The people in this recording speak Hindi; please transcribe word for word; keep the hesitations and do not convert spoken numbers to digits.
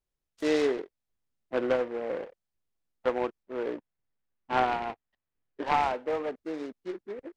कि मतलब प्रमोट हाँ हाँ दो बच्चे भी थी फिर